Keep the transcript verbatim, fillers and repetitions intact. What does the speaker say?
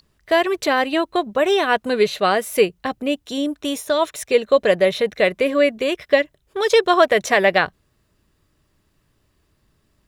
कर्मचारियों को बड़े आत्मविश्वास से अपने कीमती सॉफ्ट स्किल को प्रदर्शित करते हुए देखकर मुझे बहुत अच्छा लगा।